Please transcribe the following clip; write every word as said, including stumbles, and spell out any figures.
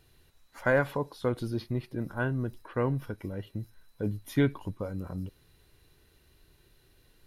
Firefox sollte sich nicht in allem mit Chrome vergleichen, weil die Zielgruppe eine andere ist.